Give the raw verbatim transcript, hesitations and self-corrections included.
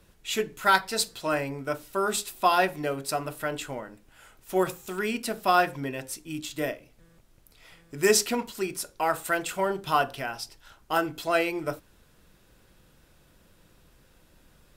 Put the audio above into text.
should practice playing the first five notes on the French horn for three to five minutes each day. This completes our French horn podcast on playing the